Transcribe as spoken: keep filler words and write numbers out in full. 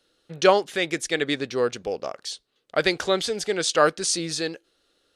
don't think it's going to be the Georgia Bulldogs. I think Clemson's going to start the season